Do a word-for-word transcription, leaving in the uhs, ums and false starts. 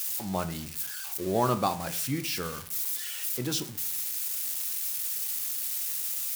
money, worrying about my future, and just